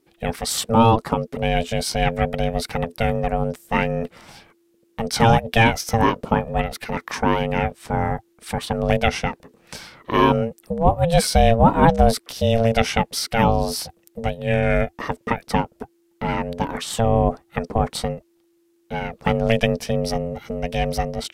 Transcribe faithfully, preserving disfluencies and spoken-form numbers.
you know, with a small company, as you see, everybody was kind of doing their own thing, until it gets to that point where it's kind of crying out for, for some leadership. Um, what would you say, what are those key leadership skills that you have picked up um, that are so important uh, when leading teams in, in the games industry?